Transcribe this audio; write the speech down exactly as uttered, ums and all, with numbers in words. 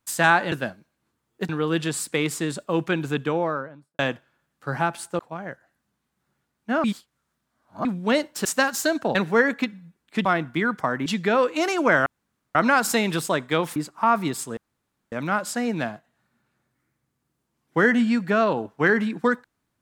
sat in them in religious spaces, opened the door and said, perhaps the choir. No, he, he went to, it's that simple. And where could, could you find beer parties? You go anywhere. I'm not saying just like go for these, obviously. I'm not saying that. Where do you go? Where do you, where